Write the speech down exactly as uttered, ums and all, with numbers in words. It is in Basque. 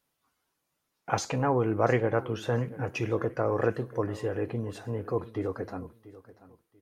Azken hau elbarri geratu zen atxiloketa aurretik poliziarekin izaniko tiroketan.